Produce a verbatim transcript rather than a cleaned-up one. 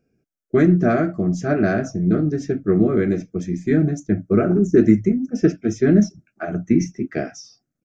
Cuenta con salas en donde se promueven exposiciones temporales de distintas expresiones artísticas.